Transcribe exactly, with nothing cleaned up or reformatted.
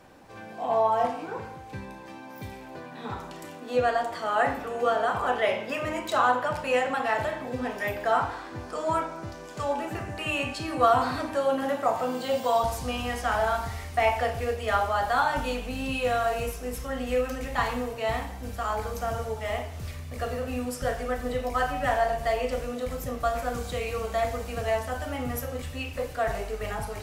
और हाँ ये वाला थर्ड ब्लू वाला और रेड, ये मैंने चार का पेयर मंगाया था टू हंड्रेड का, तो तो भी फिफ्टी एच ही हुआ। तो उन्होंने प्रॉपर मुझे बॉक्स में सारा पैक करके दिया हुआ था। ये भी इस, इसको लिए हुए मुझे टाइम हो गया है, साल दो साल हो गया है। मैं कभी कभी यूज़ करती हूँ बट मुझे बहुत ही प्यारा लगता है ये। जब भी मुझे कुछ सिंपल सा लुक चाहिए होता है कुर्ती वगैरह सा, तो मैं इनमें से कुछ भी पिक कर लेती हूँ बिना सोचे।